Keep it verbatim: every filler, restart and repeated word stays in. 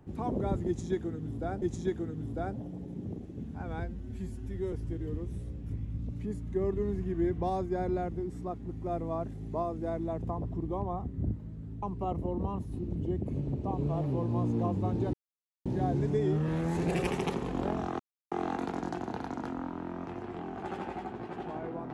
Tam gaz geçecek önümüzden. Geçecek önümüzden. Hemen pisti gösteriyoruz. Pist gördüğünüz gibi bazı yerlerde ıslaklıklar var. Bazı yerler tam kurudu ama tam performans sürecek, tam performans gazlanacak yerli değil.